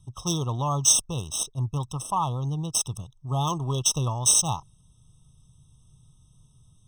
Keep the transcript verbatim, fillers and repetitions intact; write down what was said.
cleared a large space and built a fire in the midst of it, round which they all sat.